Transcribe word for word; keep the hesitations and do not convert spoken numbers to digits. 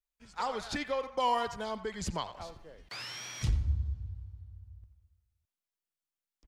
I was Chico the Barge, now I'm Biggie Smalls. Okay.